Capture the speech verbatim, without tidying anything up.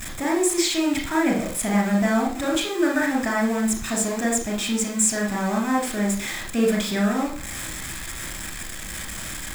That is the strange part of it, said Amabel. Don't you remember how Guy once puzzled us by choosing Sir Galahad for his favorite hero?